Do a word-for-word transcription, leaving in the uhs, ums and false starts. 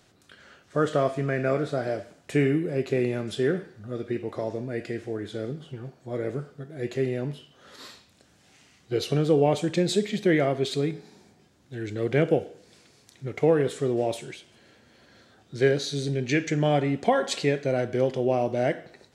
First off, you may notice I have two A K Ms here. Other people call them A K forty-sevens, you know, whatever, but A K Ms. This one is a Wasser ten sixty-three, obviously. There's no dimple. Notorious for the Wassers. This is an Egyptian Mahdi parts kit that I built a while back.